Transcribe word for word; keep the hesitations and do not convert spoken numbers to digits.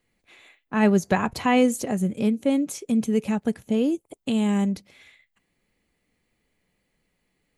I was baptized as an infant into the Catholic faith, and